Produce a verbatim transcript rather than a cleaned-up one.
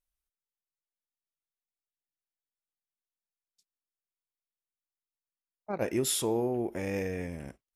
Cara, eu sou, é,